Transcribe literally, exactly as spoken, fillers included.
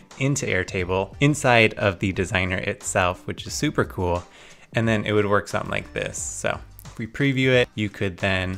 into Airtable inside of the designer itself, which is super cool. And then it would work something like this. So if we preview it, you could then